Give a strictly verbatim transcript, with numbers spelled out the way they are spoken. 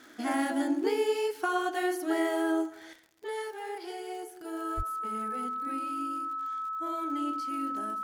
Heavenly Father's will, never His good spirit grieve, only to the